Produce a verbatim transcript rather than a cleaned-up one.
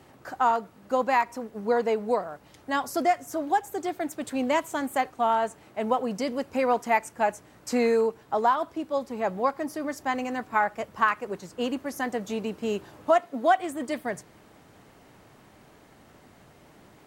uh, go back to where they were. Now, so that so what's the difference between that sunset clause and what we did with payroll tax cuts to allow people to have more consumer spending in their pocket, pocket which is eighty percent of G D P? What what is the difference?